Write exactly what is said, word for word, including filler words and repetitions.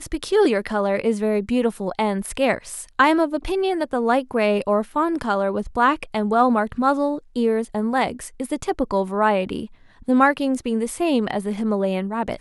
This peculiar color is very beautiful and scarce. I am of opinion that the light gray or fawn color with black and well-marked muzzle, ears, and legs is the typical variety, the markings being the same as the Himalayan rabbit.